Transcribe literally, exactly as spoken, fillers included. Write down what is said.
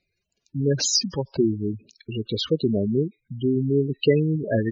Merci pour tes vœux. Je te souhaite une année deux mille quinze avec